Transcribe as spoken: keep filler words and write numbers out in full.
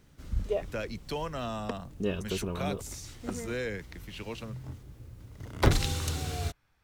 את העיתון המשוקץ הזה, כפי שראש הממשלה...